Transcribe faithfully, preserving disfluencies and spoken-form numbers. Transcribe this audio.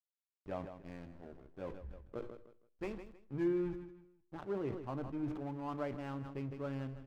junk and so, but Saints news, not really a ton of news going on right now in Saints land.